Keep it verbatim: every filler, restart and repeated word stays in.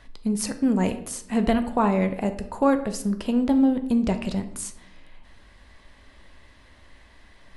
and certain lights have been acquired at the court of some kingdom in decadence.